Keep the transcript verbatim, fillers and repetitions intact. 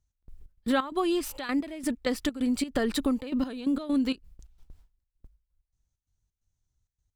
రాబోయే standardized test గురించి తలుచుకుంటే భయంగా ఉంది.